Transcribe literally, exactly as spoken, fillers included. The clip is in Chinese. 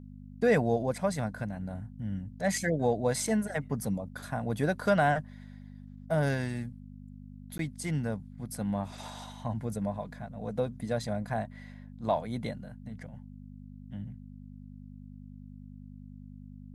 对，我我超喜欢柯南的，嗯，但是我我现在不怎么看，我觉得柯南，呃，最近的不怎么好，不怎么好看了，我都比较喜欢看老一点的那种，嗯。